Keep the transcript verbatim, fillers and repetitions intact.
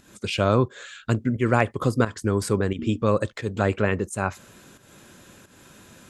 the show. And you're right, because Max knows so many people, it could like lend itself